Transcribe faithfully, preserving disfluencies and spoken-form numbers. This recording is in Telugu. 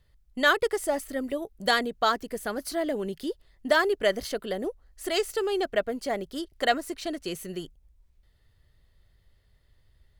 నాటకశాస్త్రంలో దాని పాతిక సంవత్సరాల ఉనికి దాని ప్రదర్శకులను శ్రేష్ఠమైన ప్రపంచానికి క్రమశిక్షణ చేసింది.